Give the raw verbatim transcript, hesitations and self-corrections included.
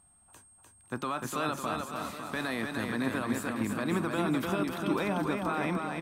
לטובת ישראל הפעם, בין היתר, בין יתר המשחקים, ואני מדבר על נבחרת קטועי הגפיים